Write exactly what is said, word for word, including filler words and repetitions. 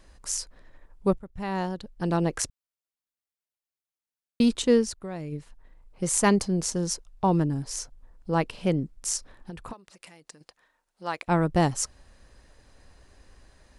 were prepared and unexpected. Speeches grave, his sentences ominous, like hints, and complicated, like arabesque.